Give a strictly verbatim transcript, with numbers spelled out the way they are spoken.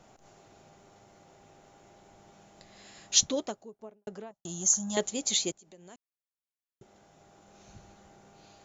Что такое порнография? Если не ответишь, я тебе нахер.